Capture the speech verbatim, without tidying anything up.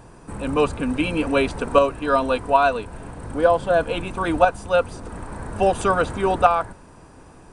and most convenient ways to boat here on Lake Wylie. We also have eighty-three wet slips, full service fuel dock,